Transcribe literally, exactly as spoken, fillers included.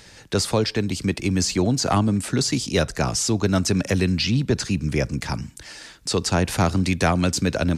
das vollständig mit emissionsarmem Flüssigerdgas, sogenanntem L N G, betrieben werden kann. Zurzeit fahren die damals mit einem